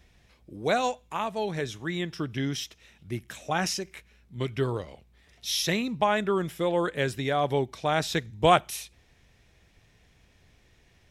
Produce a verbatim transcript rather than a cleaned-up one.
Well, Avo has reintroduced the Classic Maduro. Same binder and filler as the Avo Classic, but